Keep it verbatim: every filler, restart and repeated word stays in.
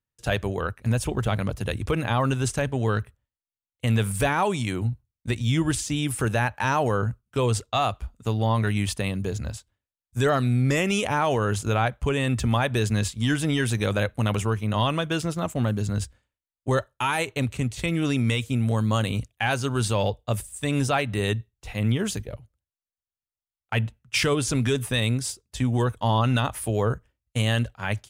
type of work. And that's what we're talking about today. You put an hour into this type of work, and the value that you receive for that hour goes up the longer you stay in business. There are many hours that I put into my business years and years ago, that when I was working on my business, not for my business, where I am continually making more money as a result of things I did ten years ago. I chose some good things to work on, not for, and I